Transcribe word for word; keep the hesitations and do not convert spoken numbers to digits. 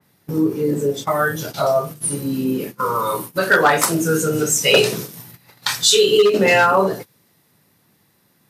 who is in charge of the um, liquor licenses in the state. She emailed